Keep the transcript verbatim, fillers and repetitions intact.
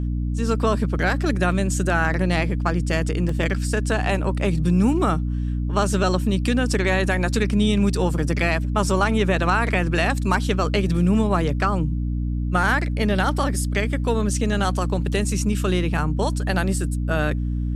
Het is ook wel gebruikelijk dat mensen daar hun eigen kwaliteiten in de verf zetten en ook echt benoemen wat ze wel of niet kunnen, terwijl je daar natuurlijk niet in moet overdrijven. Maar zolang je bij de waarheid blijft, mag je wel echt benoemen wat je kan. Maar in een aantal gesprekken komen misschien een aantal competenties niet volledig aan bod. En dan is het uh,